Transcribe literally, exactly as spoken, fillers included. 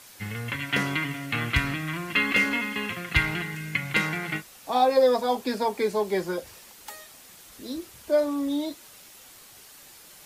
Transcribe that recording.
あ、ありがとうございます。OK です、OK です、OK です。一旦み